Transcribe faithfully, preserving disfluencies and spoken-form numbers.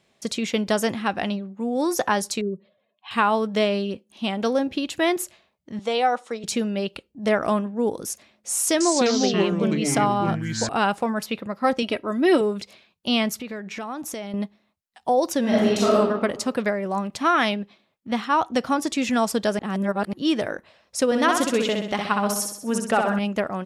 Constitution doesn't have any rules as to how they handle impeachments. They are free to make their own rules. Similarly, Similarly when we saw when we... Uh, former Speaker McCarthy get removed and Speaker Johnson ultimately took over, but it took a very long time, the House, the Constitution also doesn't have their button either. So in that situation, the House was governing their own